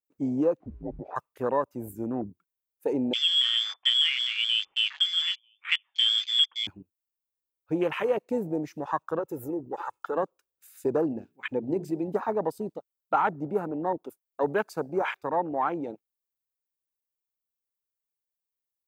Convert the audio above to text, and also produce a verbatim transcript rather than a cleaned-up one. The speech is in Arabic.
إياك ومحقرات الذنوب فإن هي الحقيقة الكذب مش محقرات الذنوب، محقرات في بالنا واحنا بنكذب ان دي حاجة بسيطة بعدي بيها من موقف أو بيكسب بيها احترام معين